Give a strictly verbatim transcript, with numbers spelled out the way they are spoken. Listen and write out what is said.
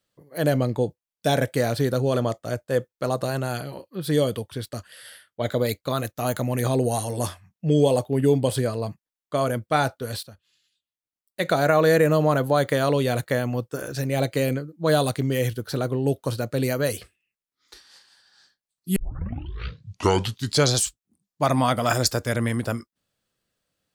enemmän kuin tärkeää siitä huolimatta, ettei pelata enää sijoituksista, vaikka veikkaan, että aika moni haluaa olla muualla kuin jumbosijalla kauden päättyessä. Eka erä oli erinomainen, vaikea alun jälkeen, mutta sen jälkeen vojallakin miehityksellä, kun Lukko sitä peliä vei. Itse asiassa varmaan aika lähellä sitä termiä, mitä